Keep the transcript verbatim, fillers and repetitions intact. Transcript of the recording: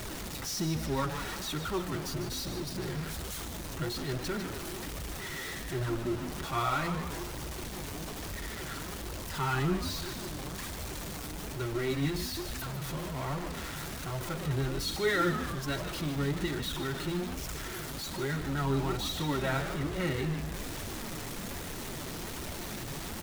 C for circumference, and the C is there. Press enter. And that would be pi times the radius, alpha r, alpha, and then the square is that key right there, square key, square. And now we want to store that in A.